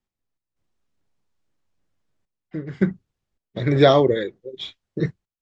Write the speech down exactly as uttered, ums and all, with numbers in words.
يعني دي عورة يعني، ماشي.